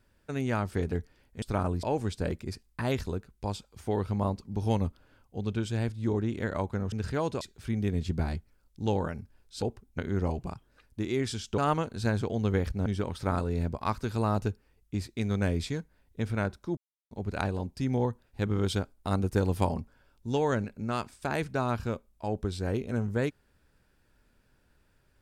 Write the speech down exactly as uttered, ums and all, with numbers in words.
En een jaar verder. Australische oversteek is eigenlijk pas vorige maand begonnen. Ondertussen heeft Jordi er ook een de grote vriendinnetje bij, Lauren, op naar Europa. De eerste stop samen zijn ze onderweg naar nu ze Australië hebben achtergelaten, is Indonesië. En vanuit Kupang op het eiland Timor hebben we ze aan de telefoon. Lauren, na vijf dagen open zee en een week